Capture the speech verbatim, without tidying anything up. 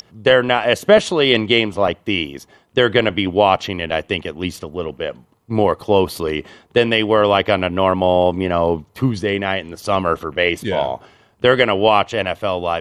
they're not, especially in games like these, they're going to be watching it, I think, at least a little bit more closely than they were like on a normal, you know, Tuesday night in the summer for baseball. Yeah. They're going to watch N F L Live